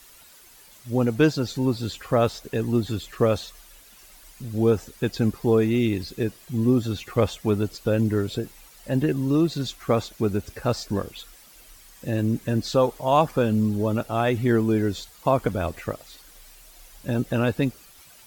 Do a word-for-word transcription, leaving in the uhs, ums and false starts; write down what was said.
when a business loses trust, it loses trust with its employees, it loses trust with its vendors, it, and it loses trust with its customers. And and so often when I hear leaders talk about trust, and, and I think